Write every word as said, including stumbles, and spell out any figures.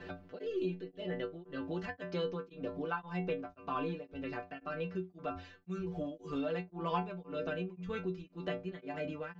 เฮ้ยตื่นเต้นอะเดี๋ยวกูเดี๋ยวกูถ้าเกิดเจอตัวจริงเดี๋ยวกูเล่าให้เป็นแบบสตอรี่เลยเป็นฉากแต่ตอนนี้คือกูแบบมึงหูเหออะไรกูร้อนไปหมดเลยตอนนี้มึงช่วยกูทีกูแต่งที่ไหนยังไงดีวะ